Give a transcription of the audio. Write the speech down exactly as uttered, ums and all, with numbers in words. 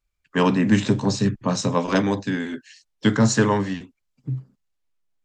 Mais au début, je te conseille pas, ça va vraiment te, te casser l'envie.